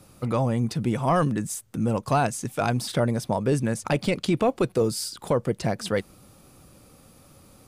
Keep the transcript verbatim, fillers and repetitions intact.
are going to be harmed is the middle class. If I'm starting a small business, I can't keep up with those corporate tax rates.